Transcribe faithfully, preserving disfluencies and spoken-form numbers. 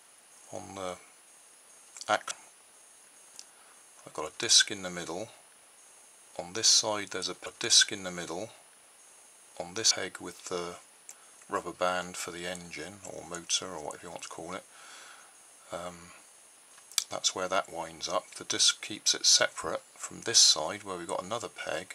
on the axle. I've got a disc in the middle. On this side there's a disc in the middle. On this peg with the rubber band for the engine or motor or whatever you want to call it, um, that's where that winds up. The disc keeps it separate from this side where we've got another peg